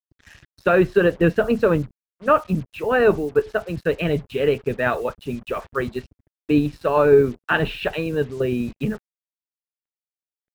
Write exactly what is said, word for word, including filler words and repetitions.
so sort of, there's something so, in, not enjoyable, but something so energetic about watching Joffrey just be so unashamedly, you know,